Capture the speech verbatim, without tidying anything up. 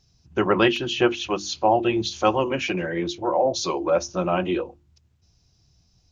The relationships with Spalding's fellow missionaries were also less than ideal.